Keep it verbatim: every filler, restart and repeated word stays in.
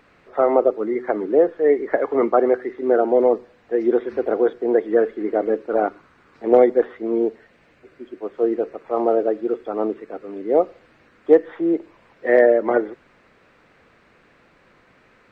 Φάρματα πολύ χαμηλές. Έχουμε πάρει μέχρι σήμερα μόνο γύρω στις τετρακόσιες πενήντα χιλιάδες κυβικά μέτρα, ενώ η περσινή η ποσότητα στα φάρματα ήταν γύρω στο ενάμιση εκατομμύριο. Και έτσι ε, μαζί